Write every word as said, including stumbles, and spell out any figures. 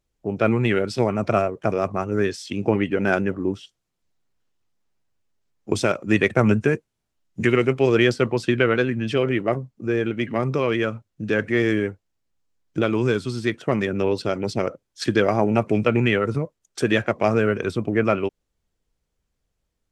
punta del universo van a tra- tardar más de cinco millones de años luz. O sea, directamente, yo creo que podría ser posible ver el inicio del Big Bang, del Big Bang todavía, ya que la luz de eso se sigue expandiendo. O sea, no sabes, si te vas a una punta del universo, serías capaz de ver eso porque la luz